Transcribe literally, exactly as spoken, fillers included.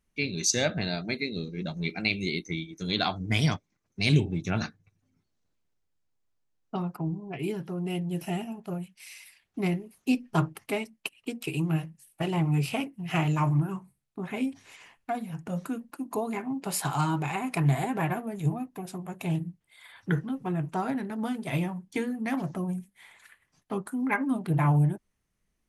cái người sếp hay là mấy cái người đồng nghiệp anh em như vậy thì tôi nghĩ là ông né không, né luôn đi cho nó lạnh. Tôi cũng nghĩ là tôi nên như thế, tôi nên ít tập cái cái chuyện mà phải làm người khác hài lòng nữa không. Tôi thấy đó giờ tôi cứ cứ cố gắng, tôi sợ bả càng để bà đó bà dữ quá, tôi xong bả càng được nước mà làm tới nên nó mới vậy không. Chứ nếu mà tôi tôi cứng rắn hơn từ đầu rồi đó